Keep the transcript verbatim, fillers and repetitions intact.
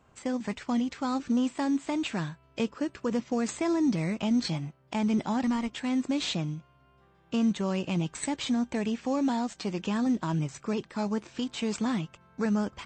Silver twenty twelve Nissan Sentra, equipped with a four-cylinder engine and an automatic transmission. Enjoy an exceptional thirty-four miles to the gallon on this great car with features like remote